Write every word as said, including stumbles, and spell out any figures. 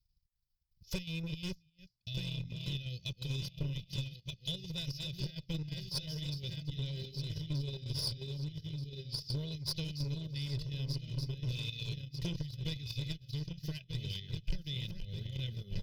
fame, um, you know, up to this point, so all of that stuff happened, starting with, you know, he was, he was, Rolling Stone named him the country's biggest frat boy, or partying, or whatever,